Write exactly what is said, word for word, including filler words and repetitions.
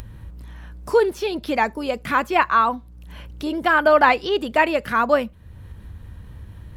困醒起来，规个骹只后，紧甲落来，倚伫甲你的骹尾。